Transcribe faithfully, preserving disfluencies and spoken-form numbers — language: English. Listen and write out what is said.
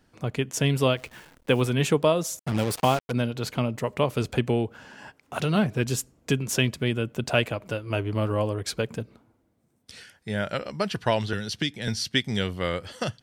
Like it seems like there was initial buzz and there was hype, and then it just kind of dropped off as people, I don't know, there just didn't seem to be the, the take up that maybe Motorola expected. Yeah, a, a bunch of problems there. And speaking and speaking of uh,